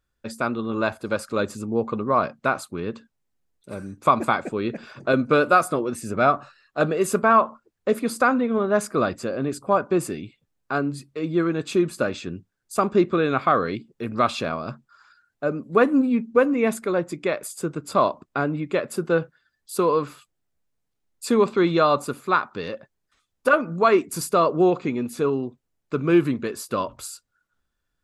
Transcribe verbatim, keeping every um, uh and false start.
They stand on the left of escalators and walk on the right. That's weird. Um, fun fact for you. Um, but that's not what this is about. Um, it's about if you're standing on an escalator and it's quite busy and you're in a tube station, some people in a hurry in rush hour, um, when you when the escalator gets to the top and you get to the sort of two or three yards of flat bit, don't wait to start walking until the moving bit stops.